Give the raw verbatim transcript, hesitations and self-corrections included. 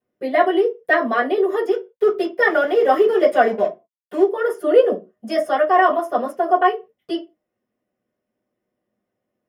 ପିଲା ବୋଲି ତା ମାନେ ନୁହଁ ଯେ ତୁ ଟିକା ନ ନେଇ ରହିଗଲେ ଚଳିବ। ତୁ କ'ଣ ଶୁଣିନୁ ଯେ ସରକାର ଆମ ସମସ୍ତଙ୍କ ପାଇଁ ଟି